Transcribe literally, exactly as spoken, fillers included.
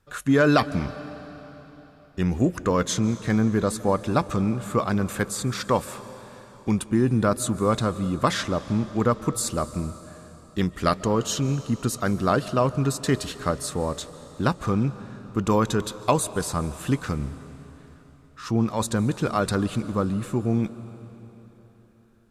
Querlappen. Im Hochdeutschen kennen wir das Wort Lappen für einen Fetzen Stoff und bilden dazu Wörter wie Waschlappen oder Putzlappen. Im Plattdeutschen gibt es ein gleichlautendes Tätigkeitswort. Lappen bedeutet ausbessern, flicken. Schon aus der mittelalterlichen Überlieferung